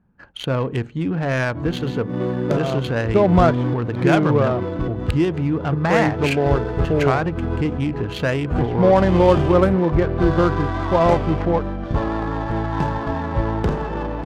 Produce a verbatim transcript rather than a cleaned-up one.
So if you have, this is a this is a so much where the government to, uh, will give you a match the Lord to try to get you to save. This or, morning, Lord willing, we'll get through verses twelve through fourteen.